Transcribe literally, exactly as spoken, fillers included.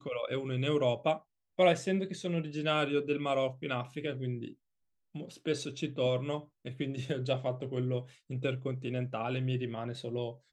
piccolo e uno in Europa, però essendo che sono originario del Marocco in Africa, quindi spesso ci torno e quindi ho già fatto quello intercontinentale, mi rimane solo